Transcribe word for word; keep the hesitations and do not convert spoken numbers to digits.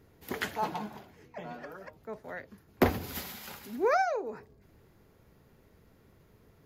Go for it. Woo!